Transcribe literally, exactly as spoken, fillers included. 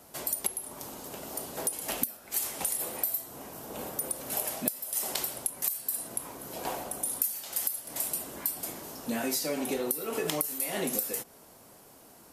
Now he's starting to get a little bit more demanding with it.